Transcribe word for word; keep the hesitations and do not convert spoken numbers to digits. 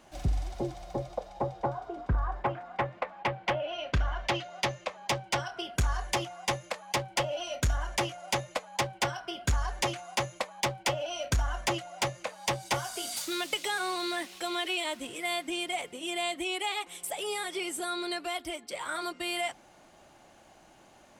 धीरे धीरे धीरे धीरे सैया जी सामने बैठे जाम पी रहे